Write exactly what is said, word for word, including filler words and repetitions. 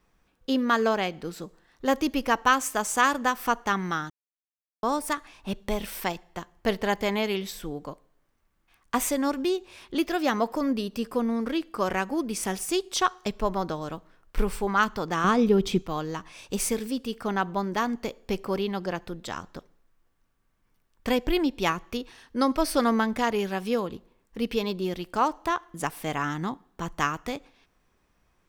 In malloreddusu, la tipica pasta sarda fatta a mano, cosa è perfetta per trattenere il sugo. A Senorbì li troviamo conditi con un ricco ragù di salsiccia e pomodoro, profumato da aglio e cipolla e serviti con abbondante pecorino grattugiato. Tra i primi piatti non possono mancare i ravioli, ripieni di ricotta, zafferano, patate